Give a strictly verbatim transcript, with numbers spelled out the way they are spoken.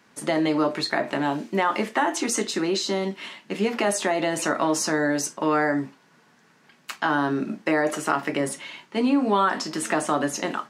then they will prescribe them. Now, if that's your situation, if you have gastritis or ulcers or um, Barrett's esophagus, then you want to discuss all this. And